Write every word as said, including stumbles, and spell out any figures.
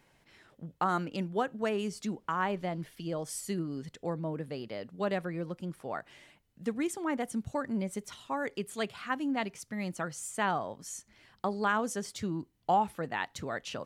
Um, in what ways do I then feel soothed or motivated, whatever you're looking for? The reason why that's important is it's hard. It's like having that experience ourselves allows us to offer that to our children.